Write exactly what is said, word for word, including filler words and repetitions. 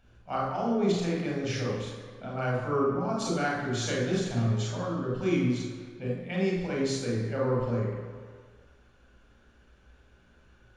I've always taken in shows, and I've heard lots of actors say this town is harder to please than any place they've ever played.